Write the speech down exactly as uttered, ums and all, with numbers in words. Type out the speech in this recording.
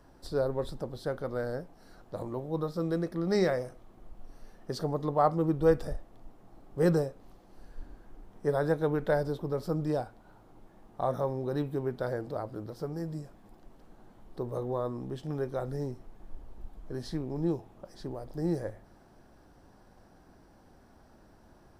हजार वर्ष तपस्या कर रहे हैं तो हम लोगों को दर्शन देने के लिए नहीं आए। इसका मतलब आप में भी द्वैत है, भेद है। ये राजा का बेटा है तो इसको दर्शन दिया, और हम गरीब के बेटा हैं तो आपने दर्शन नहीं दिया। तो भगवान विष्णु ने कहा नहीं ऋषि मुनियों, ऐसी बात नहीं है।